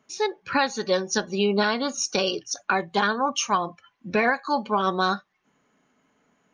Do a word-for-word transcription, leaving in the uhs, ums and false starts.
Recent presidents of the United States are Donald Trump, Barack Obama,